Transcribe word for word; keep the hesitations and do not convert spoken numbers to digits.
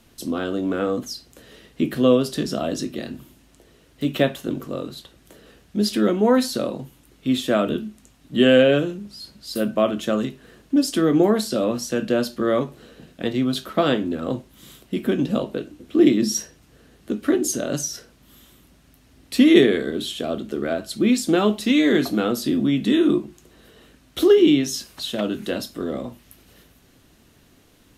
smiling mouths. He closed his eyes again. He kept them closed. "Mister Amorso," he shouted. "Yes," said Botticelli. "Mister Amorso," said Desborough, and he was crying now. He couldn't help it. "Please, the princess." "Tears," shouted the rats. "We smell tears, Mousie, we do." "Please," shouted Desborough.